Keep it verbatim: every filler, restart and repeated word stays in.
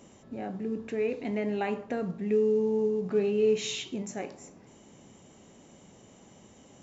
Yeah, blue drape and then lighter blue grayish insides.